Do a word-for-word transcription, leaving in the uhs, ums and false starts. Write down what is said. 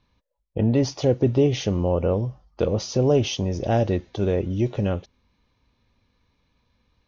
In this trepidation model, the oscillation is added to the equinox.